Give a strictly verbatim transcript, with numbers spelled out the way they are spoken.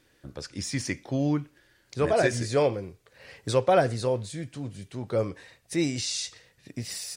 Parce qu'ici, c'est cool. Ils ont pas la vision, man. Ils ont pas la vision du tout, du tout. Comme, tu sais,